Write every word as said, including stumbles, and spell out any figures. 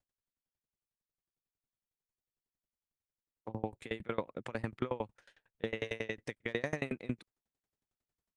Ok, pero por ejemplo, eh, te quedarías en, en